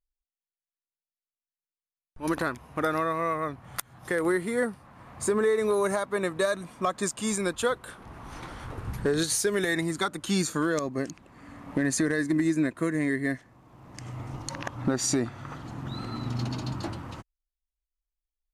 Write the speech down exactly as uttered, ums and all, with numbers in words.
One more time. Hold on, hold on, hold on, hold on. Okay, we're here simulating what would happen if Dad locked his keys in the truck. It's just simulating. He's got the keys for real, but we're gonna see what he's gonna be using the coat hanger here. Let's see.